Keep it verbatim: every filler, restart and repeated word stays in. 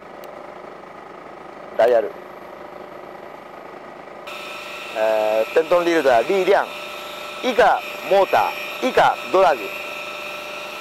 ダイヤル。えー、テントンリールドは力量以下モーター以下ドラグ。